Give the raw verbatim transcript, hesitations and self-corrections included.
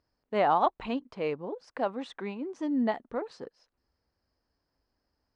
They all paint tables, cover screens, and net purses.